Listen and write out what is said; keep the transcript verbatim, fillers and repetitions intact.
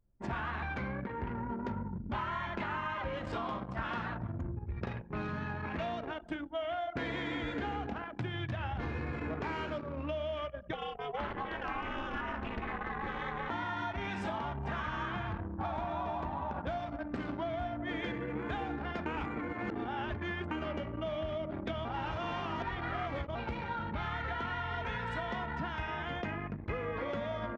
Time. My God, it's on time. I don't have to worry, don't have to die. I know the Lord is gonna work it out. God is on time. Oh, don't have to worry, don't have to. I do know the Lord is gonna work it out. My God is on time. Oh.